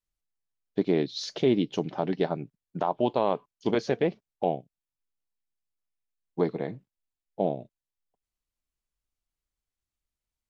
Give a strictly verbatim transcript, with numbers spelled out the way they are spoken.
되게 스케일이 좀 다르게 한, 나보다 두 배, 세 배? 어, 왜 그래? 어,